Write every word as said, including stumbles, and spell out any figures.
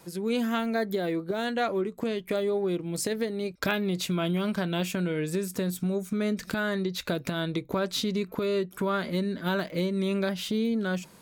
Omuvugizi w'ihanga rya Uganda orikwetwa Yoweri Museveni kandi nikimanywa nka National Resistance Movement kandi kikatandikwa kiri kwetwa N R A ningashi